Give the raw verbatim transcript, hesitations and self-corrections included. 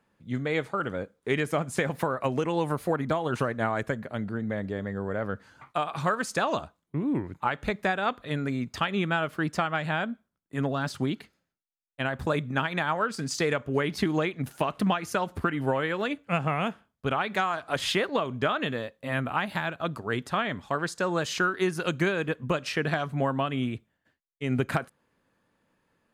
You may have heard of it. It is on sale for a little over forty dollars right now, I think, on Green Man Gaming or whatever. Uh, Harvestella. Ooh. I picked that up in the tiny amount of free time I had in the last week. And I played nine hours and stayed up way too late and fucked myself pretty royally. Uh-huh. But I got a shitload done in it, and I had a great time. Harvestella sure is a good, but should have more money in the cut.